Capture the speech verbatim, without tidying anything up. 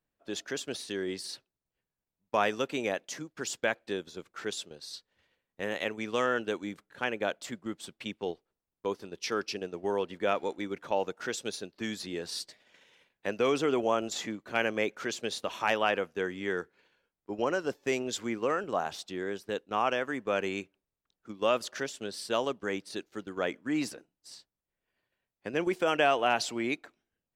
this Christmas series by looking at two perspectives of Christmas. And, and we learned that we've kind of got two groups of people, both in the church and in the world. You've got what we would call the Christmas enthusiast. And those are the ones who kind of make Christmas the highlight of their year. But one of the things we learned last year is that not everybody who loves Christmas celebrates it for the right reasons. And then we found out last week